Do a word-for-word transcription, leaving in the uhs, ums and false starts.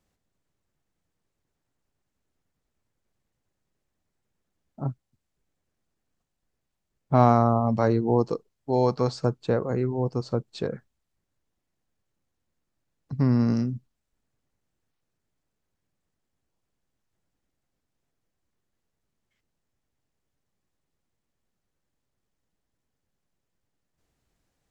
हाँ भाई, वो तो वो तो सच है भाई, वो तो सच है। हम्म।